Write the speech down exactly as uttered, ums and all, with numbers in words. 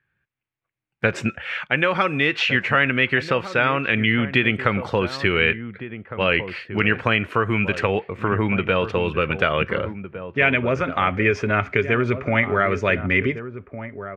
That's. I know how niche you're trying to make yourself sound, and you didn't come close to it. Like when you're playing "For Whom the Toll, For Whom the Bell Tolls" by Metallica. Yeah, and it wasn't obvious enough because there was a point where I was like, maybe there was a point where I.